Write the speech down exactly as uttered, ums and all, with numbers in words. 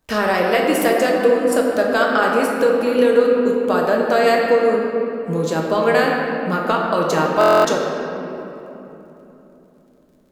थारायल्ल्या दिसाच्या दोन सप्तकां आदींच तकली लडोवन उत्पादन तयार करून म्हज्या पंगडान म्हाका अजापाक